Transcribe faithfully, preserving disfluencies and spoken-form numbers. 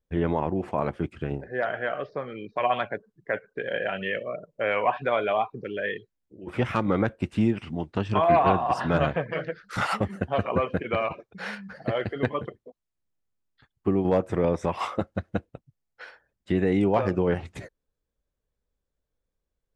هي معروفة على فكرة يعني. هي هي اصلا الفراعنه كانت كانت يعني آه، واحده ولا واحد ولا ايه؟ وفي حمامات كتير منتشرة في البلد اه باسمها. خلاص كده. آه، كليوباترا. كليوباترا صح. كده ايه، واحد واحد.